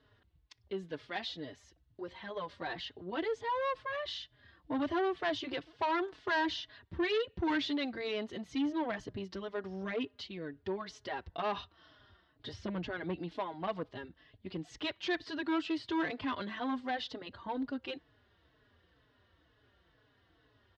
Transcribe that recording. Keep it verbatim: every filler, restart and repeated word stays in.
is the freshness with HelloFresh. What is HelloFresh? Well, with HelloFresh, you get farm-fresh, pre-portioned ingredients and seasonal recipes delivered right to your doorstep. Oh, just someone trying to make me fall in love with them. You can skip trips to the grocery store and count on HelloFresh to make home cooking